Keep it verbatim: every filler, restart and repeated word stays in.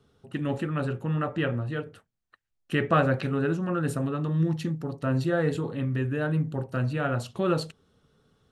que no quiero nacer con una pierna, ¿cierto? ¿Qué pasa? Que los seres humanos le estamos dando mucha importancia a eso en vez de darle importancia a las cosas